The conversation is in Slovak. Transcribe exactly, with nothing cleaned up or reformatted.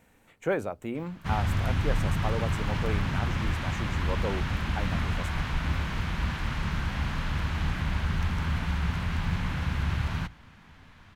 Čo je za tým a stratia sa spaľovacie motory navždy z našich životov aj na cestách?